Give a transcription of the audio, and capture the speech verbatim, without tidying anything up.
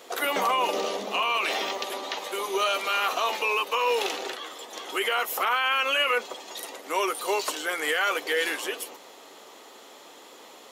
Welcome home, all of you, to uh, my humble abode. We got fine living. You know the corpses and the alligators, it's